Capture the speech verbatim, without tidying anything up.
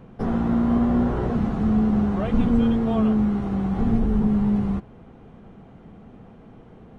Braking through the corner.